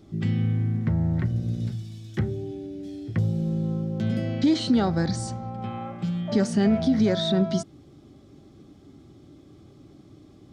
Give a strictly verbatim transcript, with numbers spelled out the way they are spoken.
Pieśniowers. Piosenki wierszem pisane.